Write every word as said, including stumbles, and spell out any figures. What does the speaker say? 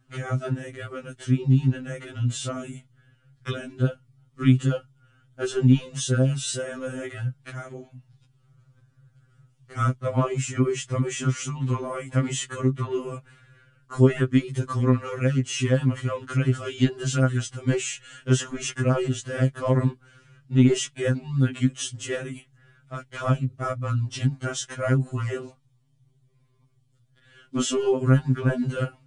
Gath an eg evan y tri ni'n yn egen yn sai. Glenda, Rita, as a ni'n ses sel ege, Carol. Cat the mai siwish tamis yr sŵldolai tamis cwrdolua. Cwy a byd y coron o red siem ach yon creich a yndys agos tamis as chwish grai as de coron. Ni is gen y gwts Jerry a kai baban jintas craw whale. Mas o ren Glenda